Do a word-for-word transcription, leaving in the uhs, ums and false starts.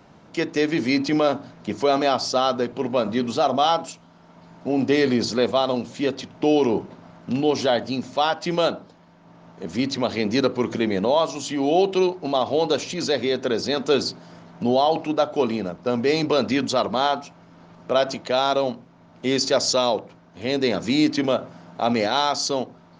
que teve vítima que foi ameaçada por bandidos armados. Um deles levaram um Fiat Toro no Jardim Fátima, vítima rendida por criminosos, e o outro uma Honda X R E trezentos no Alto da Colina. Também bandidos armados praticaram este assalto, rendem a vítima, ameaçam,